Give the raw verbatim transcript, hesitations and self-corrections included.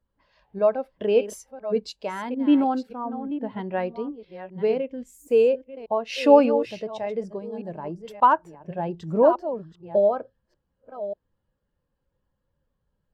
lot of traits which can be known from the handwriting, where it will say or show you that the child is going on the right path, the right growth, or